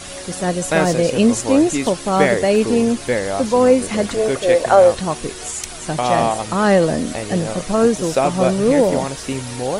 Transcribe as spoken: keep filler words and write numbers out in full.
To satisfy their instincts for father baiting, cool. the boys had to include other topics, such um, as Ireland and, and the proposal for home rule. If you want to see more